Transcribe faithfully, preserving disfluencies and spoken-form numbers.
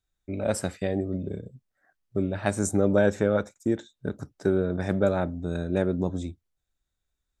للأسف يعني، واللي, واللي حاسس إن أنا ضيعت فيها وقت كتير، كنت بحب ألعب لعبة بابجي.